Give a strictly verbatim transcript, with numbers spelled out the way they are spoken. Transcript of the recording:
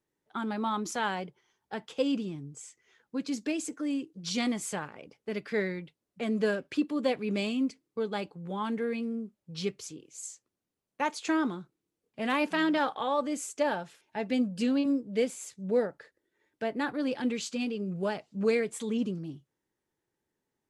on my mom's side, Acadians, which is basically genocide that occurred. And the people that remained were like wandering gypsies. That's trauma. And I found out all this stuff. I've been doing this work, but not really understanding what, where it's leading me.